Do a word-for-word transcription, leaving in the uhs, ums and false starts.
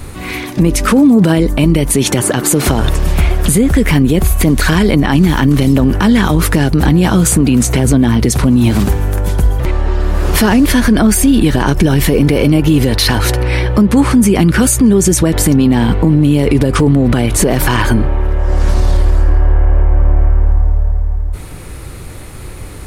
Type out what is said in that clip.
Mit Q-Mobile ändert sich das ab sofort. Silke kann jetzt zentral in einer Anwendung alle Aufgaben an ihr Außendienstpersonal disponieren. Vereinfachen auch Sie Ihre Abläufe in der Energiewirtschaft und buchen Sie ein kostenloses Webseminar, um mehr über Q-Mobile zu erfahren.